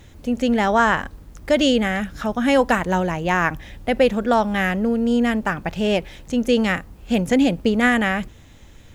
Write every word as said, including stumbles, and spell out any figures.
จริงๆแล้วอ่ะก็ดีนะเขาก็ให้โอกาสเราหลายอย่างได้ไปทดลองงานนู่นนี่นั่นต่างประเทศจริงๆอ่ะเห็นฉันเห็นปีหน้านะ